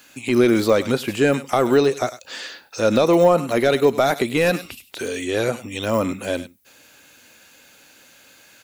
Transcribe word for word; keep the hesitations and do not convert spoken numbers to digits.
He literally was like, Mister Jim, I really, I, another one, I got to go back again. Uh, yeah, you know, and, and